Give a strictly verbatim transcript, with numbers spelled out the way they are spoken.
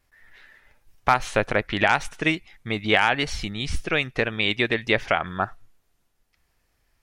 Passa tra i pilastri mediale sinistro e intermedio del diaframma.